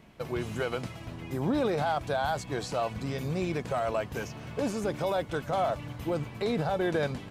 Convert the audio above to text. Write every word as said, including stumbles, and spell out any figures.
that we've driven, you really have to ask yourself, do you need a car like this? This is a collector car with eight hundred